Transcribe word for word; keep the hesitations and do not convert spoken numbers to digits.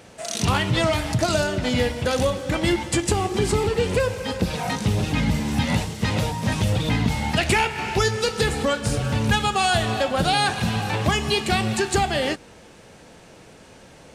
I'm your Uncle Ernie and I welcome you to Tommy's Holiday Camp. The camp with the difference, never mind the weather, when you come to Tommy's.